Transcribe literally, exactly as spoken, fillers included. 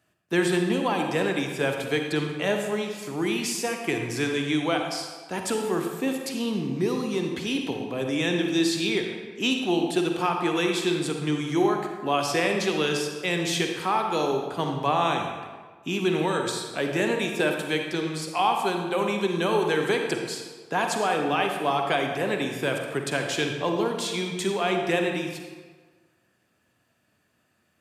There's a new identity theft victim every three seconds in the U S That's over fifteen million people by the end of this year, equal to the populations of New York, Los Angeles, and Chicago combined. Even worse, identity theft victims often don't even know they're victims. That's why LifeLock Identity Theft Protection alerts you to identity